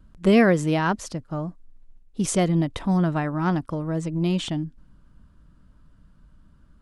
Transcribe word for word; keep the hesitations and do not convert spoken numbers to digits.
"There is the obstacle," he said in a tone of ironical resignation.